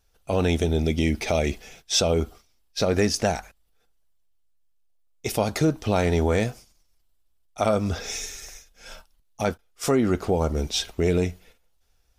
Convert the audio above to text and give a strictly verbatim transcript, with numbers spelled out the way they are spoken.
aren't even in the U K. So, so there's that. If I could play anywhere, um, I've three requirements, really.